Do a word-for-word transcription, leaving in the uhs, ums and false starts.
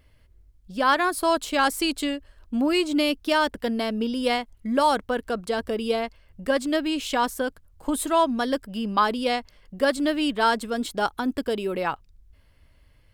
ञारां सौ छेआसी च, मुइज ने घियात कन्नै मिलियै ल्हौर पर कब्जा करियै गजनवी शासक खुसरौ मलिक गी मारियै गजनवी राजवंश दा अंत करी ओड़ेआ।